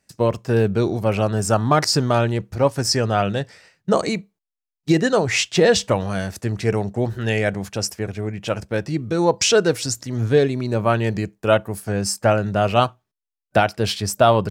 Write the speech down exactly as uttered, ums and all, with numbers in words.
Sport był uważany za maksymalnie profesjonalny. No i jedyną ścieżką w tym kierunku, jak wówczas twierdził Richard Petty, było przede wszystkim wyeliminowanie dirt tracków z kalendarza. Tak też się stało.